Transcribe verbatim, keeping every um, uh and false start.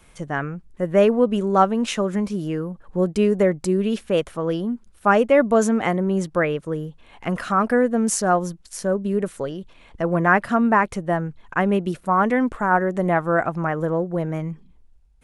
to them, that they will be loving children to you, will do their duty faithfully, fight their bosom enemies bravely, and conquer themselves so beautifully that when I come back to them, I may be fonder and prouder than ever of my little women.